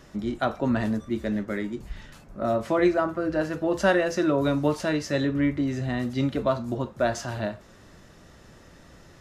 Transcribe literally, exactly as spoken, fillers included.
ये आपको मेहनत भी करनी पड़ेगी। फॉर uh, एग्ज़ाम्पल जैसे बहुत सारे ऐसे लोग हैं, बहुत सारी सेलिब्रिटीज़ हैं जिनके पास बहुत पैसा है,